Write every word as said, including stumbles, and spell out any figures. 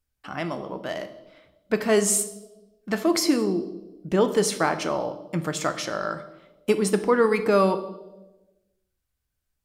time a little bit, because the folks who built this fragile infrastructure, it was the Puerto Rico